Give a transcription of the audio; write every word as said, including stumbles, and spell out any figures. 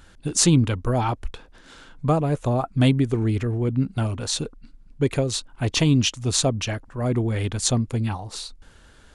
It seemed abrupt, but I thought maybe the reader wouldn't notice it, because I changed the subject right away to something else.